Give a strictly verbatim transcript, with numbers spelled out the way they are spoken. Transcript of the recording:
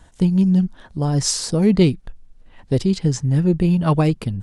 thing in them lies so deep that it has never been awakened